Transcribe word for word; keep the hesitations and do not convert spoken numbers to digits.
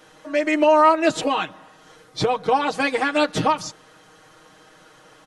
Maybe more on this one. So Gosvick having a tough